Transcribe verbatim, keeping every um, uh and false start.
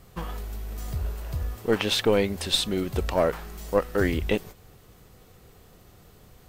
We're just going to smooth the part, or, or it.